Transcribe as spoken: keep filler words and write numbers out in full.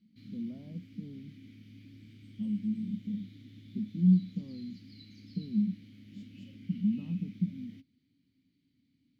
The last thing I was going to say, the Phoenix Suns team, not a team